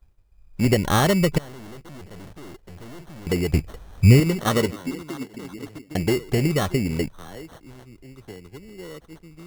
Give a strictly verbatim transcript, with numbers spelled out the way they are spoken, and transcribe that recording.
இதன் ஆரம்ப கால இலக்கிய மேலும் அவரது தெளிவாக இல்லை.